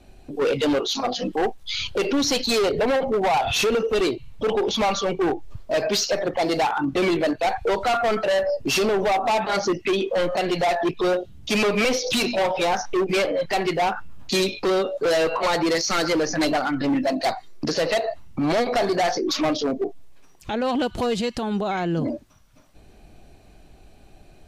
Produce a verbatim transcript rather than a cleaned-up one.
aider Ousmane Sonko. Et tout ce qui est dans mon pouvoir, je le ferai pour que Ousmane Sonko euh, puisse être candidat en deux mille vingt-quatre. Au cas contraire, je ne vois pas dans ce pays un candidat qui peut, qui me m'inspire confiance, ou bien un candidat qui peut, euh, comment dire, changer le Sénégal en deux mille vingt-quatre. De ce fait, mon candidat, c'est Ousmane Sonko. Alors le projet tombe à l'eau.